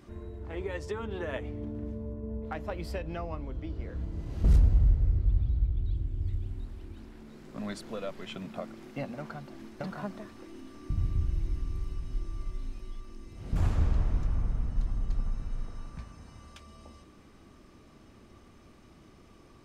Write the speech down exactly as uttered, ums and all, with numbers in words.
How you guys doing today? I thought you said no one would be here. When we split up, we shouldn't talk. Yeah, no contact. No, no contact. contact.